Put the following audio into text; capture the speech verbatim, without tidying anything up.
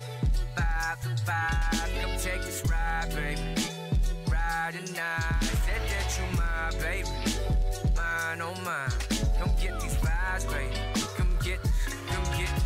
Five to five, come take this ride, baby. Ride tonight, said that you my baby. Mine, oh mine, come get these vibes, baby. Come get, come get